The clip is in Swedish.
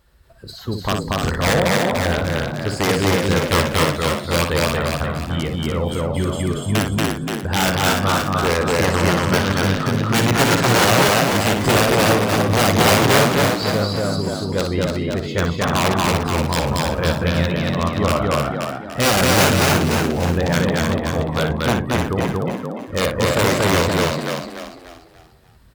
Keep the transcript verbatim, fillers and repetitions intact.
så pass bra. Det ser vi vad det kan ge oss just, just nu. Det här är att så ska vi bekämpa allt som har förändringen att göra. Även om det är någon som kommer då och då.